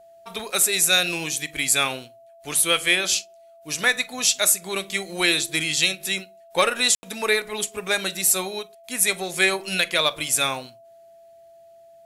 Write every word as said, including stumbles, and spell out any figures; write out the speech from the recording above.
A seis anos de prisão. Por sua vez, os médicos asseguram que o ex-dirigente corre risco de morrer pelos problemas de saúde que desenvolveu naquela prisão.